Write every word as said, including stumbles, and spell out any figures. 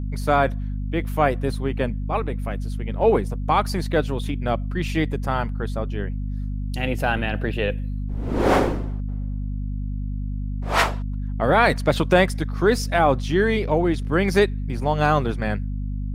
side. Big fight this weekend. A lot of big fights this weekend. Always. The boxing schedule is heating up. Appreciate the time, Chris Algieri. Anytime, man. Appreciate it. All right. Special thanks to Chris Algieri. Always brings it. These Long Islanders, man.